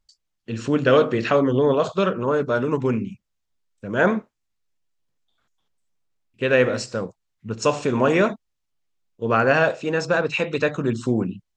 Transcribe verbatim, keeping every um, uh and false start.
الفول دوت بيتحول من اللون الاخضر ان هو يبقى لونه بني. تمام. كده يبقى استوى. بتصفي الميه. وبعدها في ناس بقى بتحب تاكل الفول